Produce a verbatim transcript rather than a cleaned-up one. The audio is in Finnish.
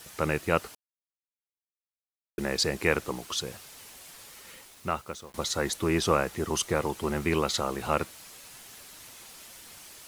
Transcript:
ottaneet jatkuneeseen kertomukseen. Nahkasofassa istui isoäiti ruskearuutuinen villasaali har...